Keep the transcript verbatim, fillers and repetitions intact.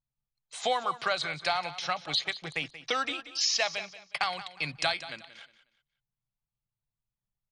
Former President Donald Trump was hit with a thirty-seven count indictment